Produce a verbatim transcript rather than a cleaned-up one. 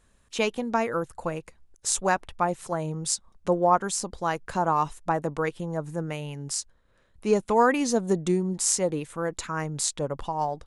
Shaken by earthquake, swept by flames, the water supply cut off by the breaking of the mains, the authorities of the doomed city for a time stood appalled.